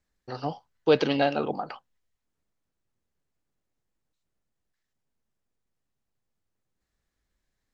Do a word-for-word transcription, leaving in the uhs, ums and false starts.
No, no, puede terminar en algo malo.